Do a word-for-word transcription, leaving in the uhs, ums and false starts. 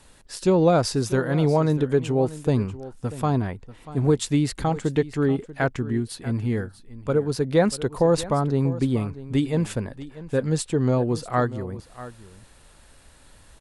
Still less is there any one individual thing, the finite, in which these contradictory attributes inhere. But it was against a corresponding being, the infinite, that Mister Mill was arguing.